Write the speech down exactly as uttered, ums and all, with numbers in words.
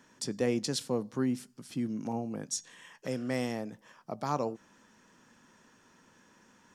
today, just for a brief few moments, amen, about a